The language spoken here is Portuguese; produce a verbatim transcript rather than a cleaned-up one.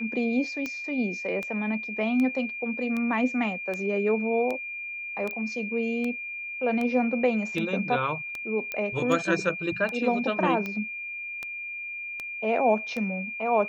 cumprir isso, isso e isso. Aí a semana que vem eu tenho que cumprir mais metas. E aí eu vou, aí eu consigo ir planejando bem, assim, que legal. Tanto a, é, vou baixar esse aplicativo e longo também. Prazo. É ótimo, é ótimo.